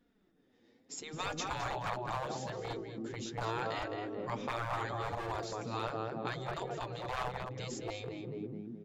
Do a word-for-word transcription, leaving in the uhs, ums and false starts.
Siva Choi about Sri Krishna and Radharani was like, are you not familiar with this name?